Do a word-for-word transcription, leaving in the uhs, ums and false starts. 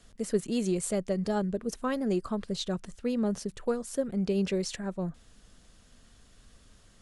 This was easier said than done, but was finally accomplished after three months of toilsome and dangerous travel.